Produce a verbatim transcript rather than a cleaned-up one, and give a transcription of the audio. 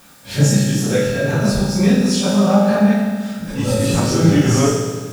Ich weiß nicht, wie es so erklärt. Hat das funktioniert, das Stefan Raab Comeback? Ich, ich habe es irgendwie gehört.